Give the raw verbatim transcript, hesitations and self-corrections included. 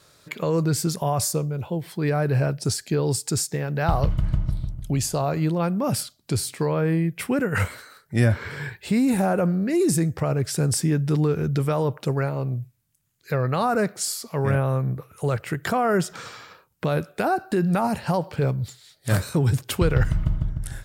oh, this is awesome, and hopefully I'd had the skills to stand out. We saw Elon Musk destroy Twitter. Yeah. He had amazing product sense he had de- developed around aeronautics, around yeah. electric cars, but that did not help him yeah. with Twitter.